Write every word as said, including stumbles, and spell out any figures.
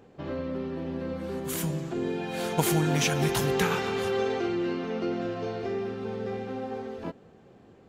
Au fond, au fond, il n'est jamais trop tard.